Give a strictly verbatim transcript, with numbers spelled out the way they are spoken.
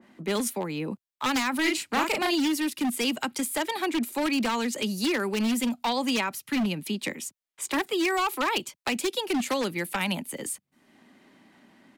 bills for you. On average, Rocket Money users can save up to seven hundred forty dollars a year when using all the app's premium features. Start the year off right by taking control of your finances.